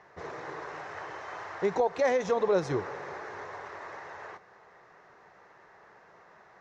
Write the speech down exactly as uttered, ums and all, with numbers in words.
em qualquer região do Brasil.